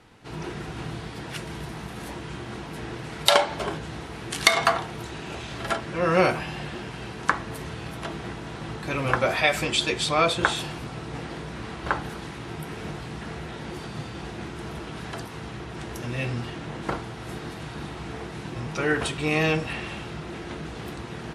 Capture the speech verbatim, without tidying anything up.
Alright, cut them in about half inch thick slices. And then in thirds again.